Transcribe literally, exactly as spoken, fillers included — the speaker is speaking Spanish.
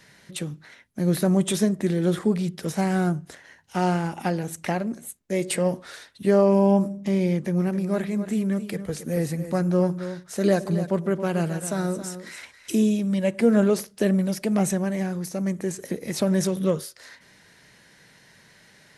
Mucho. Me gusta mucho sentirle los juguitos a, a, a las carnes. De hecho, yo eh, tengo un amigo argentino que pues de vez en cuando se le da como por preparar asados. Y mira que uno de los términos que más se maneja justamente es- eh, son esos dos.